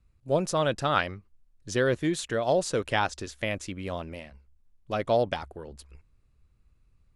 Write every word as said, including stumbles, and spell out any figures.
Once on a time, Zarathustra also cast his fancy beyond man, like all backwoodsmen.